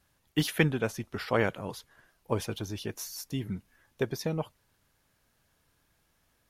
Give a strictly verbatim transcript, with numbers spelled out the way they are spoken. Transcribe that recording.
Ich finde, das sieht bescheuert aus, äußerte sich jetzt Steven, der bisher noch